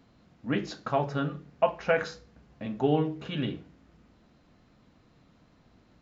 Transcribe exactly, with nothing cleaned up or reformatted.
Ritz-Carlton, Optrex and Gold Kili.